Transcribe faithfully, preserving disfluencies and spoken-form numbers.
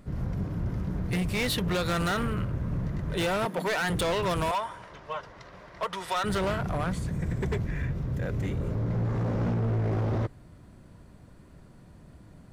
Iki sebelah kanan ya pokoknya Ancol kono. Dufan. Oh Dufan salah, awas. Hati.